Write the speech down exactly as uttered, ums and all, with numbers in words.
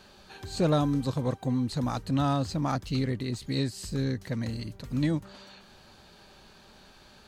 سلام زخبركم سمعتنا سمعتي راديو اس بي اس كما تقنيو